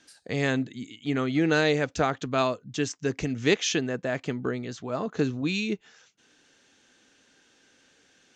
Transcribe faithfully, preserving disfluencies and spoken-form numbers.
And, y- you know, you and I have talked about just the conviction that that can bring as well, because we